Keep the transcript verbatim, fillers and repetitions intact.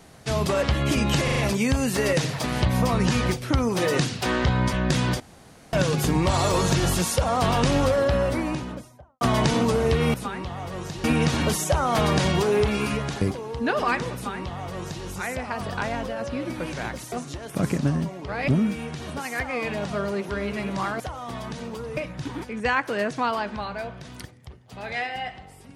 No, but he can't use it. If only he could prove it. Oh, tomorrow's just a song away. A song away. Fine. A song away. No, I'm fine. I had to, I had to ask you to push back. So. Fuck it, man. Right? Mm. It's not like I can get up early for anything tomorrow. Exactly. That's my life motto. Fuck it.